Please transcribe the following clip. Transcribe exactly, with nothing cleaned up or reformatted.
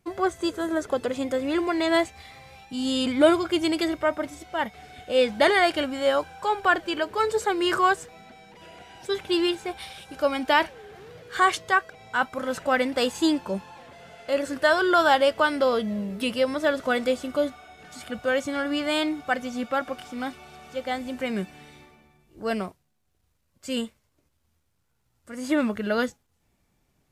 postitos las cuatrocientas mil monedas. Y lo único que tienen que hacer para participar es darle like al video, compartirlo con sus amigos, suscribirse y comentar hashtag a por los cuarenta y cinco. El resultado lo daré cuando lleguemos a los cuarenta y cinco suscriptores. Y no olviden participar porque si no se quedan sin premio. Bueno, sí, participen porque luego es